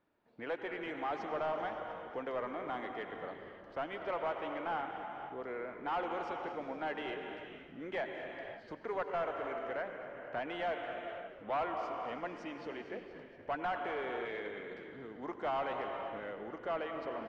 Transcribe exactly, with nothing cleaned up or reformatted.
நிலத்தடி நீர் மாசுபடாமல் கொண்டு வரணும்னு நாங்கள் கேட்டுக்கிறோம். சமீபத்தில் பார்த்தீங்கன்னா ஒரு நாலு வருஷத்துக்கு முன்னாடி இங்கே சுற்று வட்டாரத்தில் இருக்கிற தனியார் வால்ஸ் எம்என்சின்னு சொல்லிட்டு பன்னாட்டு உருக்கு ஆலைகள், உருக்கு ஆலைன்னு சொல்லணும்,